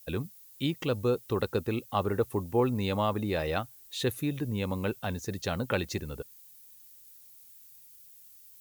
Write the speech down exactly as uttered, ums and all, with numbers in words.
എന്നിരുന്നാലും, ഈ ക്ലബ്ബ് തുടക്കത്തിൽ അവരുടെ ഫുട്ബോൾ നിയമാവലിയായ ഷെഫീൽഡ് നിയമങ്ങൾ അനുസരിച്ചാണ് കളിച്ചിരുന്നത്.